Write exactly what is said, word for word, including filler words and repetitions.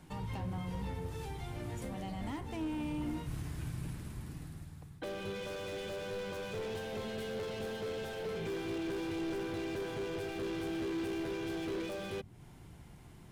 Tamang simulan na natin.